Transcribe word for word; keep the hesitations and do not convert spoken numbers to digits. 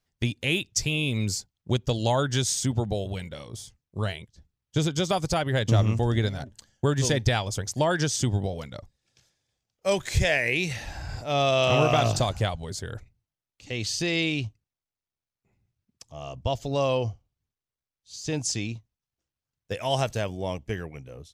the eight teams with the largest Super Bowl windows ranked. Just, just off the top of your head, Chop, mm-hmm. before we get in that. Where would you so, say Dallas ranks? Largest Super Bowl window. Okay. Uh, we're about to talk Cowboys here. K C, uh, Buffalo, Cincy. They all have to have long, bigger windows.